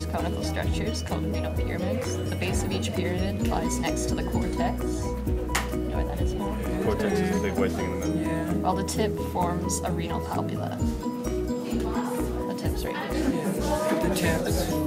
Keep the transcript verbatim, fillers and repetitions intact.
Conical structures called renal pyramids. The base of each pyramid lies next to the cortex. You know what that is called? The cortex is the big white thing in the middle. Yeah. While the tip forms a renal papilla. The tip's right here. The tips.